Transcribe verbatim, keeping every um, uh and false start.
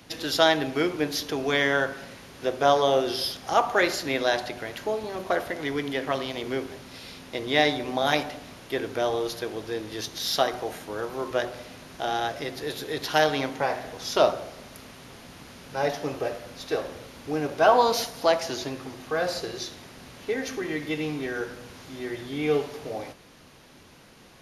Design the movements to where the bellows operates in the elastic range. Well, you know, quite frankly, you wouldn't get hardly any movement. And yeah, you might get a bellows that will then just cycle forever, but uh, it's, it's, it's highly impractical. So, nice one, but still. When a bellows flexes and compresses, here's where you're getting your, your yield point.